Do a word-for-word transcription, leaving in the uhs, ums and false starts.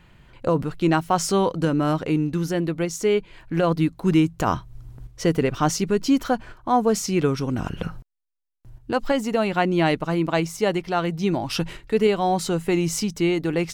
Au Burkina Faso, deux morts et une douzaine de blessés lors du coup d'État. C'étaient les principaux titres, en voici le journal. Le président iranien Ebrahim Raïssi a déclaré dimanche que Téhéran se félicitait de l'ex